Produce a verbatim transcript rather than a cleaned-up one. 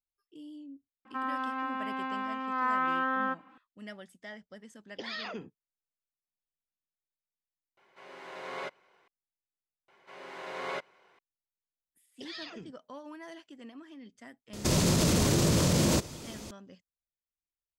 Y y creo que es como para que tenga el gesto de abrir como una bolsita después de soplar las velas. Sí, fantástico. O una de las que tenemos en el chat, en en donde